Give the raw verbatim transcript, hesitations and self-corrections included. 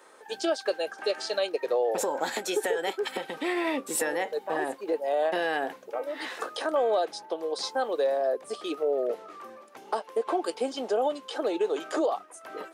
いちわしかね活躍してないんだけど、そう実際はね実際はね大好きでね、うん、トラゴニックキャノンはちょっともう推しなので、ぜひもうあえ今回展示にドラゴニックキャノンいるの行くわっつって